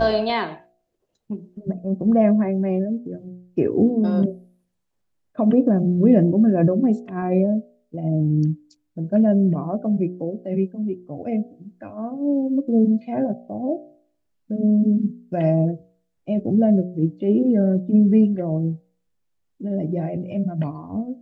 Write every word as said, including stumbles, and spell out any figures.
chơi nha. Mà em cũng đang hoang mang lắm chị ơi. Kiểu Ừ. không biết là quyết định của mình là đúng hay sai á, là mình có nên bỏ công việc cũ, tại vì công việc cũ em cũng có mức lương khá là tốt. Ừm, và em cũng lên được vị trí ờ, chuyên viên rồi, nên là giờ em em mà bỏ